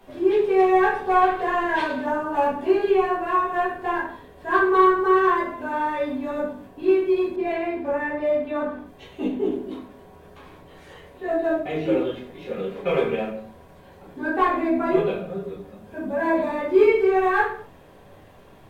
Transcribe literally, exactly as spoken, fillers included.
qui est porté dans la vie аварата, сама мать пойдет и детей проведет. А еще разочек, еще разочек. Второй вариант. Ну так же и поют. Ну да, ну да. Брагадите,